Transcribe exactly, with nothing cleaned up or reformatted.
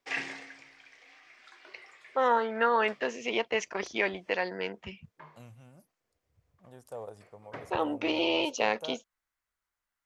Ay, no, entonces ella te escogió literalmente. Uh-huh. Yo estaba así como... Tan bella, aquí